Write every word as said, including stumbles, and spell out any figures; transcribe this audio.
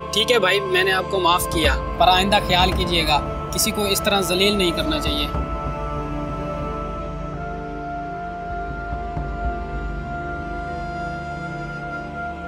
ठीक है भाई, मैंने आपको माफ़ किया, पर आइंदा ख्याल कीजिएगा, किसी को इस तरह जलील नहीं करना चाहिए।